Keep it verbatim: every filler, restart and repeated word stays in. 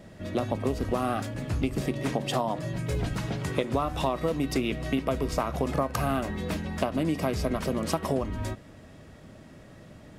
แล้วผมรู้สึกว่านี่คือสิ่งที่ผมชอบเห็นว่าพอเริ่มมีจีบมีไปปรึกษาคนรอบข้างแต่ไม่มีใครสนับสนุนสักคน